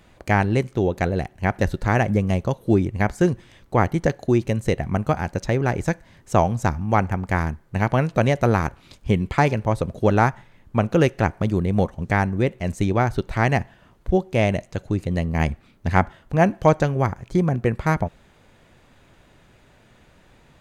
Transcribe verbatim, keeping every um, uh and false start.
การเล่นตัวกันแล้วแหละนะครับแต่สุดท้ายแหละยังไงก็คุยนะครับซึ่งกว่าที่จะคุยกันเสร็จอ่ะมันก็อาจจะใช้เวลาอีกสัก สองถึงสาม วันทำการนะครับเพราะฉะนั้นตอนนี้ตลาดเห็นไพ่กันพอสมควรแล้วมันก็เลยกลับมาอยู่ในโหมดของการ wait and see ว่าสุดท้ายเนี่ยพวกแกเนี่ยจะคุยกันยังไงนะครับเพราะงั้นพอจังหวะที่มันเป็นภาพของ